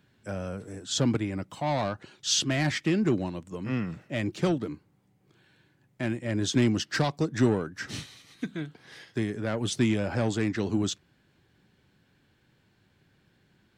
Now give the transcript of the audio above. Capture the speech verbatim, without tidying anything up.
uh, somebody in a car smashed into one of them mm. and killed him. And and his name was Chocolate George. the, that was the uh, Hell's Angel who was